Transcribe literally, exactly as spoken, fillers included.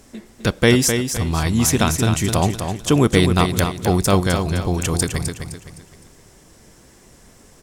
The Base 同埋伊斯蘭真主黨將會被納入澳洲嘅恐怖組織名。